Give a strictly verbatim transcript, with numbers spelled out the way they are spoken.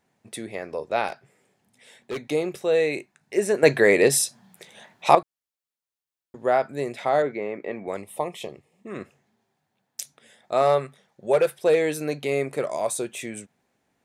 to handle that. The gameplay isn't the greatest. How can you wrap the entire game in one function? Hmm. Um, what if players in the game could also choose